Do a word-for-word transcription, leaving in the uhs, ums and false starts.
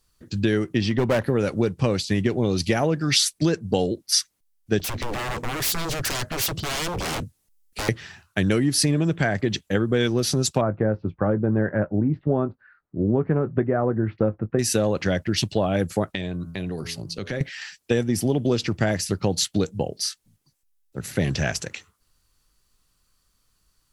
to do is you go back over that wood post and you get one of those Gallagher split bolts that you can buy at Larsen's or Tractor Supply. Okay. I know you've seen them in the package. Everybody that listens to this podcast has probably been there at least once looking at the Gallagher stuff that they sell at Tractor Supply and, and, and Orscheln's. Okay. They have these little blister packs. They're called split bolts. They're fantastic.